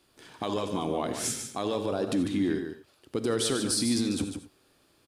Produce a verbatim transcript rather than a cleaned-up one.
I love my wife. I love what I do here. But there are certain seasons